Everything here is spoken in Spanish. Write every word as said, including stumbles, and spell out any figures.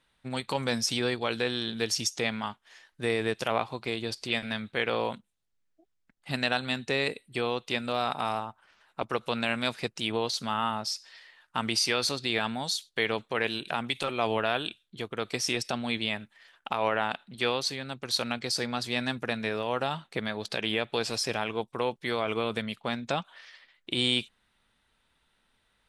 muy convencido igual del, del sistema de, de trabajo que ellos tienen, pero generalmente yo tiendo a, a- a proponerme objetivos más ambiciosos, digamos, pero por el ámbito laboral yo creo que sí está muy bien. Ahora, yo soy una persona que soy más bien emprendedora, que me gustaría pues hacer algo propio, algo de mi cuenta. Y